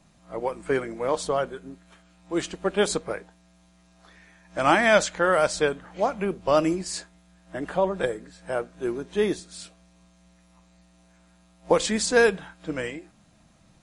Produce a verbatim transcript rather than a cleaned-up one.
I wasn't feeling well, so I didn't wish to participate. And I asked her, I said, what do bunnies and colored eggs have to do with Jesus? What she said to me